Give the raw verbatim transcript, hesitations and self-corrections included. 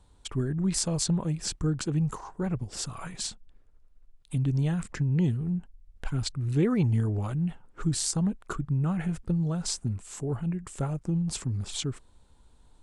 Westward, we saw some icebergs of incredible size, and in the afternoon passed very near one whose summit could not have been less than four hundred fathoms from the surface.